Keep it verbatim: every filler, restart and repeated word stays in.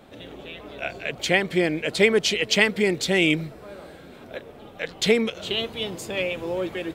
A champion, a team, a champion team, a team. A champion team will always be a